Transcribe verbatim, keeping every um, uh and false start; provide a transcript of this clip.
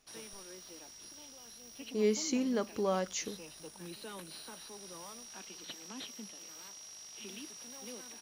Я сильно плачу.